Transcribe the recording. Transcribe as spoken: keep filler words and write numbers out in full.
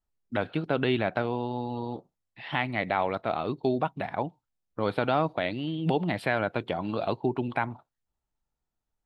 Đợt trước tao đi là tao hai ngày đầu là tao ở khu Bắc đảo, rồi sau đó khoảng bốn ngày sau là tao chọn ở khu trung tâm.